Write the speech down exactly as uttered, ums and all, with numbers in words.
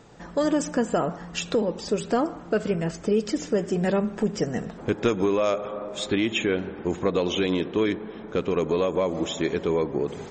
Он рассказал, что обсуждал во время встречи с Владимиром Путиным. Это была встреча в продолжении той, которая была в августе этого года.